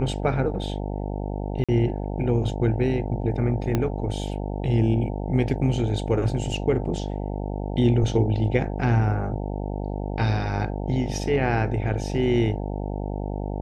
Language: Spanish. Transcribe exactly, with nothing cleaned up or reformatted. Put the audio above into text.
los pájaros eh, los vuelve completamente locos. Él mete como sus esporas en sus cuerpos y los obliga a, a irse a dejarse